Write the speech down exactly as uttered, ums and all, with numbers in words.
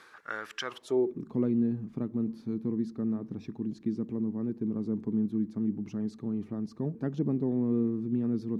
W czerwcu kolejny fragment torowiska na trasie kuryńskiej zaplanowany, tym razem pomiędzy ulicami Bobrzańską a Inflancką. Także będą wymieniane zwroty